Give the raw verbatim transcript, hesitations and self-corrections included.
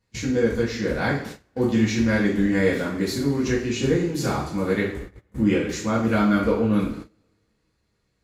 girişimleri taşıyarak o girişimlerle dünyaya damgasını vuracak işlere imza atmaları. Bu yarışma bir anlamda onun